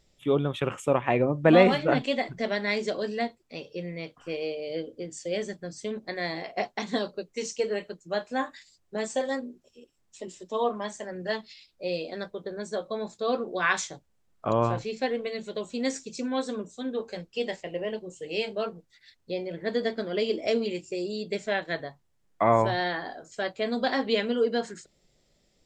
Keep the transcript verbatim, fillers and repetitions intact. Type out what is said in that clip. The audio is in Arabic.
يقول لي مش هنخسروا حاجه، ما ما هو بلاش احنا بقى. كده. طب انا عايزه اقول لك انك آه، الصيادله ذات نفسهم، انا انا ما كنتش كده. أنا كنت بطلع مثلا في الفطار مثلا ده. آه، انا كنت نازله اقامه فطار وعشاء. اه. ففي فرق بين الفطار. في ناس كتير معظم الفندق كان كده، خلي بالك، وسياح برضه. يعني الغدا ده كان قليل قوي اللي تلاقيه دافع غدا. ف... اه. فكانوا بقى بيعملوا ايه بقى في الفطار؟